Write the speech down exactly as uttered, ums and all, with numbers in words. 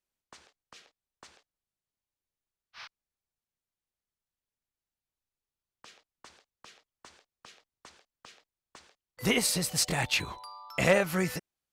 This is the statue. Everything...